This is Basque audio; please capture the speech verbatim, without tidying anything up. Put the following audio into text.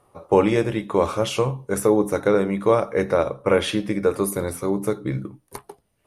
Poliedrikoa jaso, ezagutza akademikoa eta praxitik datozen ezagutzak bildu.